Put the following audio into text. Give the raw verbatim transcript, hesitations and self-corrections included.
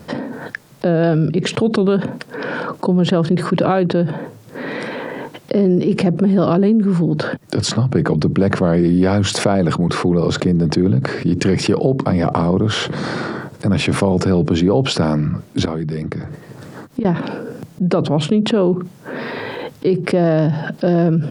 Um, ik stotterde, kon mezelf niet goed uiten. En ik heb me heel alleen gevoeld. Dat snap ik, op de plek waar je juist veilig moet voelen als kind natuurlijk. Je trekt je op aan je ouders. En als je valt, helpen ze je opstaan, zou je denken. Ja, dat was niet zo. Ik uh, uh,